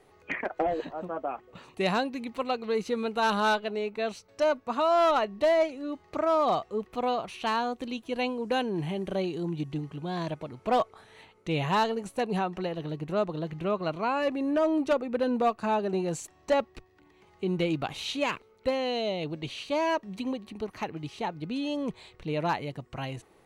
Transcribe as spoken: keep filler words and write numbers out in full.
Ay, atata. Tehang tigi perlak berisya mentah kani ke step ho day upro upro sao teli kireng udan Henry um judung kelima dapat upro. Tehang ni step ni hample lagi lagi draw lagi draw larai minong job ibadan bok ha kani ke step in day ba sharp day with the sharp jing with jing perkat with the sharp jebing player ya ke price